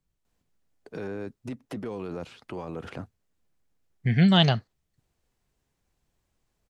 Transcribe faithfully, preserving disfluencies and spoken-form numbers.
Ee, dip dibe oluyorlar duvarları falan. Hı hı, aynen.